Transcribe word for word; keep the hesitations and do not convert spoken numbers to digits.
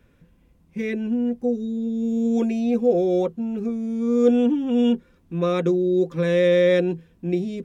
เห็นกูนี้โหดหืนมาดูแคลนนี้